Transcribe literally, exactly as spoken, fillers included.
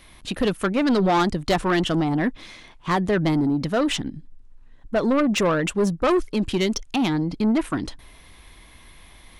She could have forgiven the want of deferential manner, had there been any devotion. But Lord George was both impudent and indifferent.